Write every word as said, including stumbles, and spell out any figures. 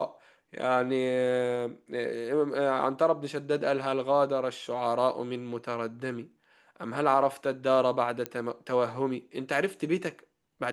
يعني آه، آه، عنترة بن شداد قال: هل غادر الشعراء من متردم، أم هل عرفت الدار بعد تم- توهمي؟ أنت عرفت بيتك بعد